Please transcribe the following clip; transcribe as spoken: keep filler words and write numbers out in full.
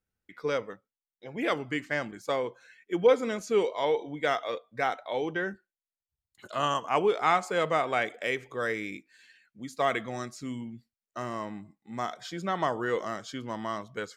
clever. And we have a big family. So it wasn't until oh, we got uh, got older. Um, I would I'll say about like eighth grade, we started going to um my she's not my real aunt, she was my mom's best